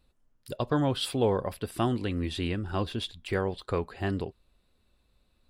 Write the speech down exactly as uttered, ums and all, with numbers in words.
The uppermost floor of the Foundling Museum houses the Gerald Coke Handel.